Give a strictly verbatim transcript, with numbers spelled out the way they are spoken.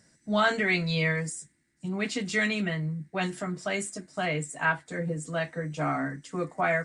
Wandering years, in which a journeyman went from place to place after his lacquer jar to acquire